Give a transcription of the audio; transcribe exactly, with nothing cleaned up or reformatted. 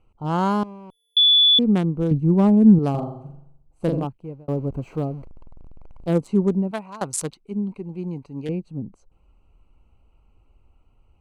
Ah, remember you are in love, said Machiavelli with a shrug, else you would never have such inconvenient engagements.